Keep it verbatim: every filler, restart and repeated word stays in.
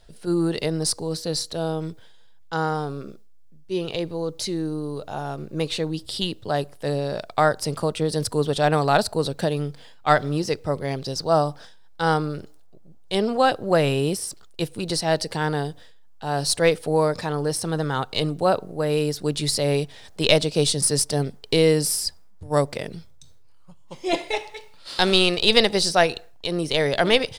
food in the school system, um, being able to um, make sure we keep like the arts and cultures in schools, which I know a lot of schools are cutting art and music programs as well. Um, in what ways, if we just had to kind of uh, straightforward kind of list some of them out, in what ways would you say the education system is broken? I mean, even if it's just like in these areas, or maybe